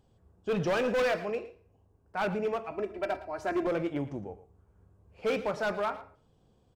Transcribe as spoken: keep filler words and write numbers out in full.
যদি জয়েন কৰে আপুনি তাৰ বিনিময়ত আপুনি কিবা এটা পইচা দিব লাগে ইউটিউবক সেই পইচাৰ পৰা